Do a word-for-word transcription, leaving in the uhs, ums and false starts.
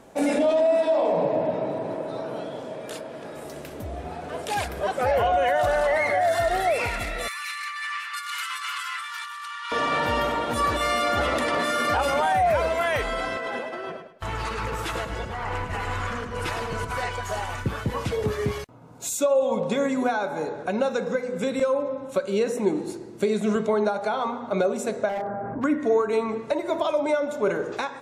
So there you have it, another great video for E S News. For E S News Reporting dot com, I'm Elie Seckbach reporting, and you can follow me on Twitter at